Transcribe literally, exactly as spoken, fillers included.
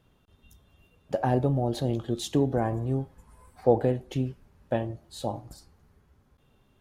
The album also includes two brand new Fogerty-penned songs.